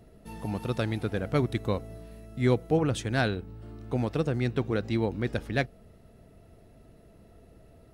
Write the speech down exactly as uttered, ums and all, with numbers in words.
como tratamiento terapéutico y o poblacional como tratamiento curativo metafiláctico.